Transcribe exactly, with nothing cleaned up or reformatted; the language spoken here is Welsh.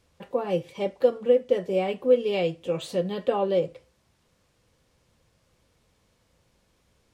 gwaith heb gymryd dyddiau gwyliau dros y Nadolig.